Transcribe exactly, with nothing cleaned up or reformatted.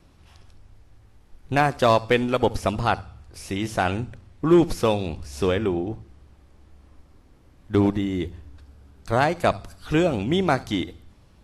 หน้าจอเป็นระบบสัมผัสสีสันรูปทรงสวยหรูดูดีคล้ายกับเครื่องมิมากิ